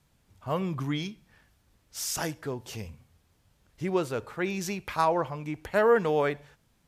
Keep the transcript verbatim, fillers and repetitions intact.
hungry psycho king. He was a crazy, power-hungry, paranoid